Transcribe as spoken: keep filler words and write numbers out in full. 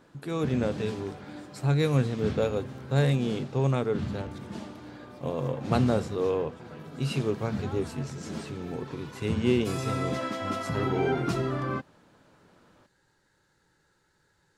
육 개월이나 되고 사경을 헤매다가 다행히 도나를 잘 어, 만나서 이식을 받게 될 수 있어서 지금 뭐 어떻게 제이의 인생을 살고